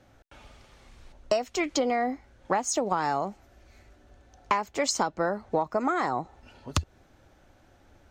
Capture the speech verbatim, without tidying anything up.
After dinner, rest a while. After supper, walk a mile. What's